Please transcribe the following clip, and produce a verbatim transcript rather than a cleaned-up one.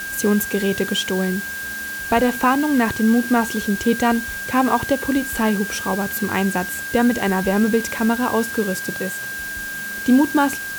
Kommunikationsgeräte gestohlen. Bei der Fahndung nach den mutmaßlichen Tätern kam auch der Polizeihubschrauber zum Einsatz, der mit einer Wärmebildkamera ausgerüstet ist. Die mutmaßlichen